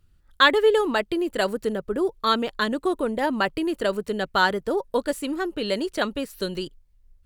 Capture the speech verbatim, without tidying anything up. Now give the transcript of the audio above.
అడవిలో మట్టిని త్రవ్వుతున్నప్పుడు ఆమె అనుకోకుండా మట్టిని త్రవ్వుతున్న పారతో ఒక సింహం పిల్లని చంపేస్తుంది.